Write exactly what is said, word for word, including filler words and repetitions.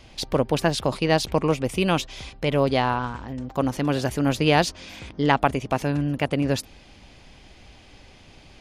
propuestas escogidas por los vecinos, pero ya conocemos desde hace unos días la participación que ha tenido